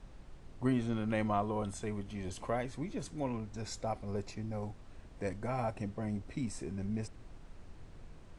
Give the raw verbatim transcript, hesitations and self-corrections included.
Greetings in the name of our Lord and Savior Jesus Christ. We just want to just stop and let you know that God can bring peace in the midst